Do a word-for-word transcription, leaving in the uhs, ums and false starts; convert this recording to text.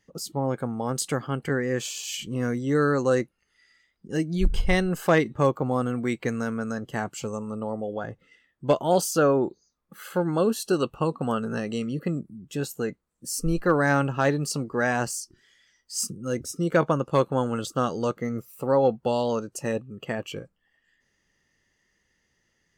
it's more like a Monster Hunter-ish. You know, you're like, like you can fight Pokemon and weaken them and then capture them the normal way. But also, for most of the Pokemon in that game, you can just like sneak around, hide in some grass, s- like sneak up on the Pokemon when it's not looking, throw a ball at its head and catch it.